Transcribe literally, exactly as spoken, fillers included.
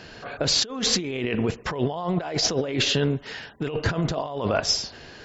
associated with prolonged isolation that'll come to all of us.